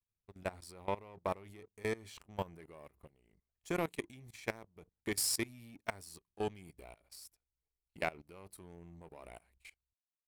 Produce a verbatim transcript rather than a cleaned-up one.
لحظه ها را برای عشق ماندگار کنیم، چرا که این شب قصه ای از امید است. یلداتون مبارک.